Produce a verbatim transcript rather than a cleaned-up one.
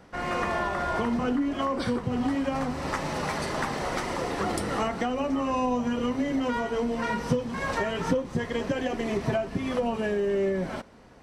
Compañeros, compañeras, acabamos de reunirnos con un sub, el subsecretario administrativo de